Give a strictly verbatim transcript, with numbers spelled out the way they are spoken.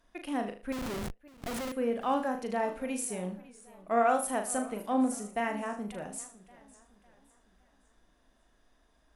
have it previous, as if we had all got to die pretty soon, or else have something almost as bad happen to us.